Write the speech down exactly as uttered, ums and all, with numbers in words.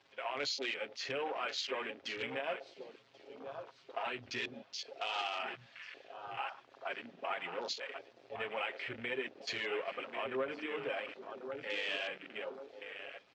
And honestly, until I started doing that, I didn't, uh, I didn't buy any real estate. And then when I committed to, I'm going to underwrite a deal a day, and, you know, and